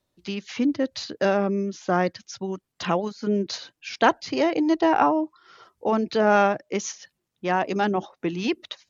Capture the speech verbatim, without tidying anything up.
Die findet, ähm, seit zweitausend statt hier in Nidderau und, äh, ist, ja, immer noch beliebt.